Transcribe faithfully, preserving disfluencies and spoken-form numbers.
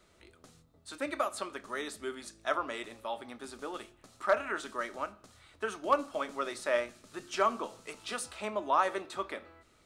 So think about some of the greatest movies ever made involving invisibility. Predator's a great one. There's one point where they say, the jungle, it just came alive and took him.